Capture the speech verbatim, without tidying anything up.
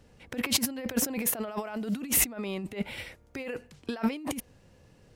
perché ci sono delle persone che stanno lavorando durissimamente per la venti